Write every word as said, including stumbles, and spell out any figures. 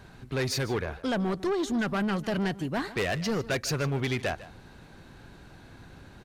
Play Segura. La moto és una bona alternativa? Peatge o taxa de mobilitat?